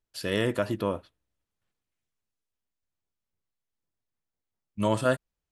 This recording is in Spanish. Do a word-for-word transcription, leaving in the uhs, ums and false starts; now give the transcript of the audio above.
Sé casi todas. No, ¿sabes?